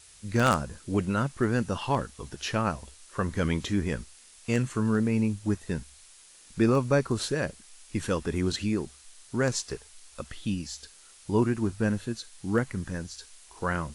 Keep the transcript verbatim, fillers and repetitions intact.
God would not prevent the heart of the child from coming to him and from remaining with him. Beloved by Cosette, he felt that he was healed, rested, appeased, loaded with benefits, recompensed, crowned.